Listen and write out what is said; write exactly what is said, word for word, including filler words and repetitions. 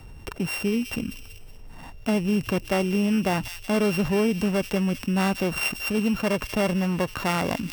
Тихеньким. Віка та Лінда розгойдуватимуть натовп своїм характерним вокалом.